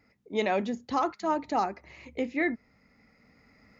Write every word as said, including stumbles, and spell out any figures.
You know, just talk, talk, talk. If you're